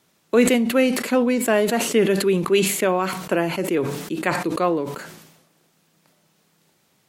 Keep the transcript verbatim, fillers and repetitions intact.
Wydd e'n dweud celwyddau felly rydw i'n gweithio o adre heddiw i gadw golwg.